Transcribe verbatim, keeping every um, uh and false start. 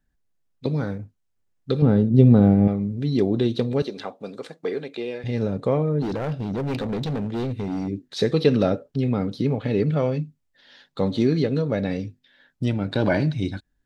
Đúng rồi, đúng rồi, nhưng mà ví dụ đi trong quá trình học mình có phát biểu này kia hay là có gì đó thì giáo viên cộng điểm cho mình riêng thì sẽ có chênh lệch nhưng mà chỉ một hai điểm thôi, còn chỉ hướng dẫn có bài này, nhưng mà cơ bản thì thật